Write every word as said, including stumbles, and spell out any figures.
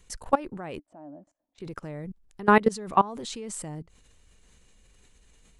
"It's quite right, Silas," she declared, "and I deserve all that she has said.